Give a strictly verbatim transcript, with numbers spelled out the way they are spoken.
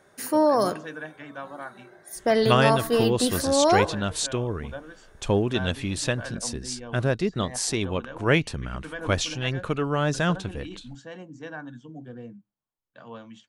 Four. Mine, of course, was a straight enough story, told in a few sentences, and I did not see what great amount of questioning could arise out of it.